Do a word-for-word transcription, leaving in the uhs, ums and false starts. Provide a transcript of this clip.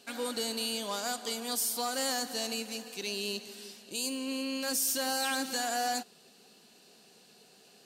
واعبدني وأقم الصلاة لذكري إن الساعة آتية